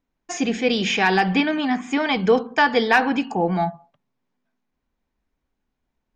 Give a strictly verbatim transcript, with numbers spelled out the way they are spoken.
Si riferisce alla denominazione dotta del lago di Como.